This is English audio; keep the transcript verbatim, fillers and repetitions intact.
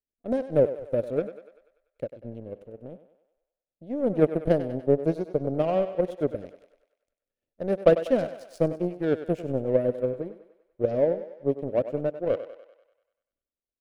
On that note, Professor, Captain Nemo told me, you and your companions will visit the Manar Oyster Bank. And if by chance some eager fisherman arrives early, well, we can watch him at work.